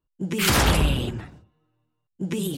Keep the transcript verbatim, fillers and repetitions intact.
The game. The